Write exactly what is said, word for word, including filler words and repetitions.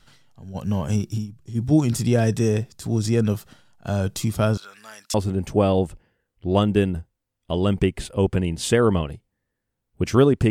and whatnot. He he he bought into the idea towards the end of uh, two thousand nine. twenty twelve London Olympics opening ceremony, which really picked